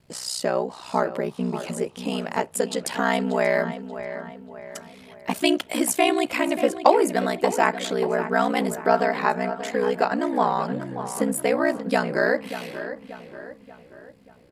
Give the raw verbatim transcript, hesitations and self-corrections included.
so heartbreaking because it came at such a time where I think his family kind of has always been like this, actually, where Rome and his brother haven't truly gotten along since they were younger.